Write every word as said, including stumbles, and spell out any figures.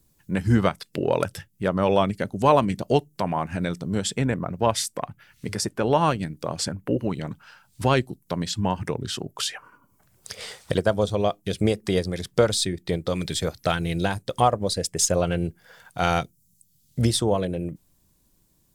ne hyvät puolet ja me ollaan ikään kuin valmiita ottamaan häneltä myös enemmän vastaan, mikä sitten laajentaa sen puhujan vaikuttamismahdollisuuksia. Eli tämä voisi olla, jos miettii esimerkiksi pörssiyhtiön toimitusjohtajaa, niin lähtöarvoisesti sellainen ää, visuaalinen